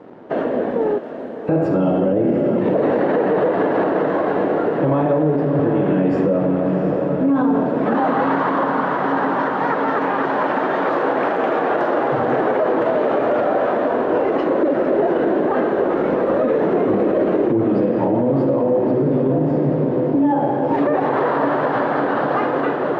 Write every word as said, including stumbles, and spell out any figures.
That's not right. Am I always pretty nice, though? No. Would you say almost always pretty nice? No.